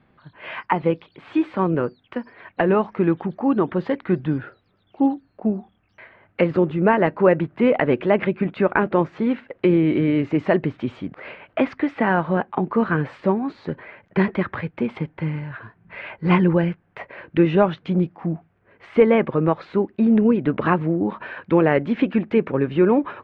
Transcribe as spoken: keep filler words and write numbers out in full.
avec six cents notes, alors que le coucou n'en possède que deux. Coucou. Elles ont du mal à cohabiter avec l'agriculture intensive et, et ses sales pesticides. Est-ce que ça aura encore un sens d'interpréter cet air? L'Alouette de Georges Tinnicoux, célèbre morceau inouï de bravoure dont la difficulté pour le violon